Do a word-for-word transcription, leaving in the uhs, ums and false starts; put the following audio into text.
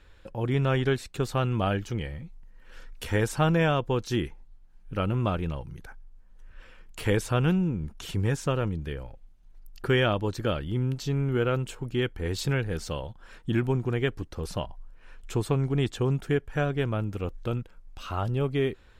어린아이를 시켜서 한 말 중에 계산의 아버지라는 말이 나옵니다. 계산은 김해 사람인데요, 그의 아버지가 임진왜란 초기에 배신을 해서 일본군에게 붙어서 조선군이 전투에 패하게 만들었던 반역의